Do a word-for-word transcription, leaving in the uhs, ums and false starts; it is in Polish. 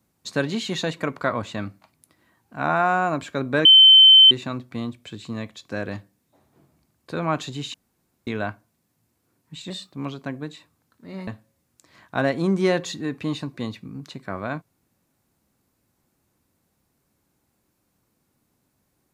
czterdzieści sześć przecinek osiem. A na przykład Belgia pięćdziesiąt pięć przecinek cztery. To ma trzydzieści ile? Myślisz, to może tak być? Nie. Ale Indie pięćdziesiąt pięć. Ciekawe.